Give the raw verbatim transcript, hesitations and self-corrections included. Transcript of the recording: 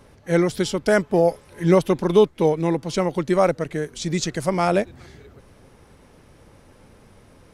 E allo stesso tempo il nostro prodotto non lo possiamo coltivare perché si dice che fa male.